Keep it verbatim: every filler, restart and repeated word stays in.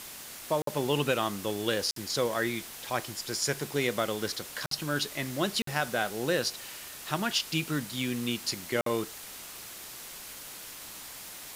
follow up a little bit on the list. And so are you talking specifically about a list of customers? And once you have that list, how much deeper do you need to go